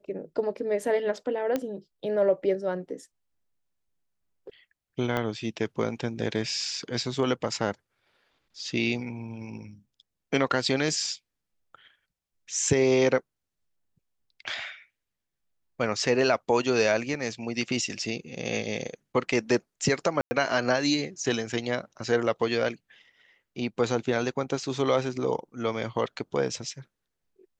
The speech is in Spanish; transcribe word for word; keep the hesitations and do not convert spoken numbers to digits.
que, como que me salen las palabras y, y no lo pienso antes. Claro, sí, te puedo entender, es, eso suele pasar. Sí, mm, en ocasiones ser, bueno, ser el apoyo de alguien es muy difícil, ¿sí? Eh, porque de cierta manera a nadie se le enseña a ser el apoyo de alguien. Y pues al final de cuentas tú solo haces lo, lo mejor que puedes hacer.